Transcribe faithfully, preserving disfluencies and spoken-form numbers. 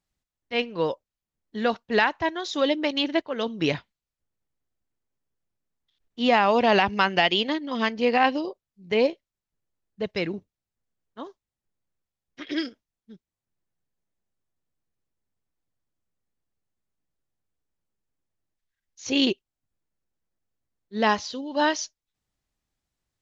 Tengo, los plátanos suelen venir de Colombia y ahora las mandarinas nos han llegado de, de Perú, ¿no? Sí, las uvas,